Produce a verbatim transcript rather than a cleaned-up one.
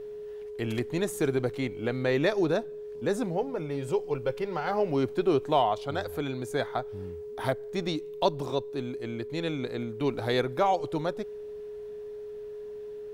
الاثنين السردباكين لما يلاقوا ده لازم هم اللي يزقوا الباكين معاهم ويبتدوا يطلعوا عشان اقفل المساحه. هبتدي اضغط الاثنين دول هيرجعوا اوتوماتيك